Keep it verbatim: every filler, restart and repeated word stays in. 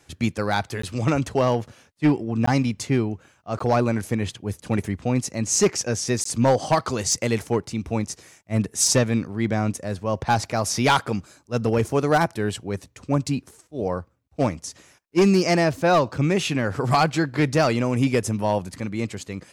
beat the Raptors one twelve to ninety-two. Uh, Kawhi Leonard finished with twenty-three points and six assists. Mo Harkless added fourteen points and seven rebounds as well. Pascal Siakam led the way for the Raptors with twenty-four points. In the N F L, Commissioner Roger Goodell, you know, when he gets involved, it's going to be interesting.